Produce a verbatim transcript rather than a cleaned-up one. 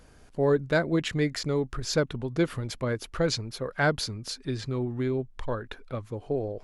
For that which makes no perceptible difference by its presence or absence is no real part of the whole.